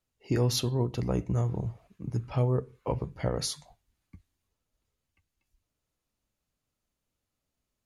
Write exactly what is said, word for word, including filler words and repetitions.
He also wrote the light novel "The Power of a Parasol".